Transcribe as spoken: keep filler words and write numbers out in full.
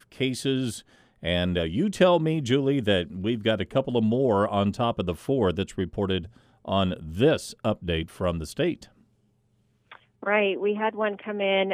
cases. And uh, you tell me, Julie, that we've got a couple of more on top of the four that's reported on this update from the state. Right. We had one come in